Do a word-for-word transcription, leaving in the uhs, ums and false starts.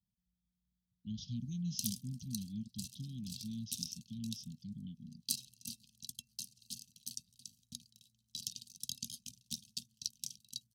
Los jardines se encuentran abiertos todos los días visitables sin cargo alguno.